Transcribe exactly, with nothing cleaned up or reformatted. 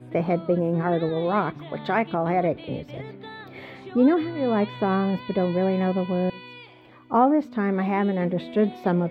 the Head Banging Heart Will Rock, which I call headache music. You know how you like songs but don't really know the words? All this time I haven't understood some of